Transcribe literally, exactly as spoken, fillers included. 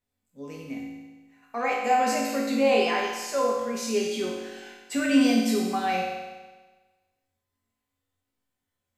Lean in. All right, that was it for today. I so appreciate you tuning into my